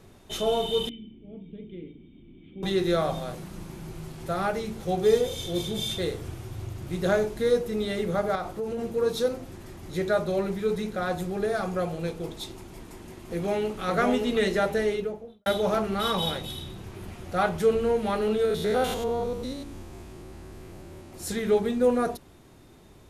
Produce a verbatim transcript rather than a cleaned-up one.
সভাপতি পদ থেকে সরিয়ে দেওয়া হয়। তারই ক্ষোভে ও দুঃখে বিধায়ককে তিনি এইভাবে আক্রমণ করেছেন, যেটা দল বিরোধী কাজ বলে আমরা মনে করছি এবং আগামী দিনে যাতে এই রকম ব্যবহার না হয় তার জন্য মাননীয় জেলা সভাপতি শ্রী রবীন্দ্রনাথ